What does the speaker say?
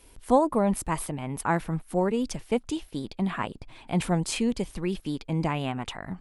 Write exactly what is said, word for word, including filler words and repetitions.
Full-grown specimens are from forty to fifty feet in height and from two to three feet in diameter.